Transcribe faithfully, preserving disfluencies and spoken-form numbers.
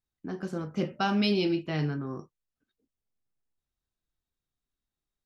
なんかその鉄板メニューみたいなの